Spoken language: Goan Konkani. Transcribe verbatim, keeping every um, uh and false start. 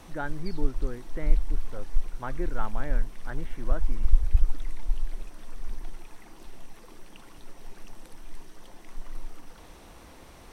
गांधी बोलतोय तें एक पुस्तक, मागीर रामायण आनी शिवा सिरीज.